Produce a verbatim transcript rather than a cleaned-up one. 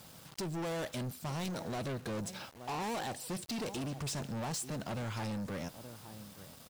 activewear, and fine leather goods, all at fifty to eighty percent less than other high-end brands.